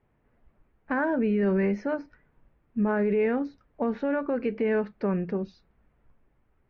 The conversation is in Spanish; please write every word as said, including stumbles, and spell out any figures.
¿Ha habido besos, magreos o solo coqueteos tontos?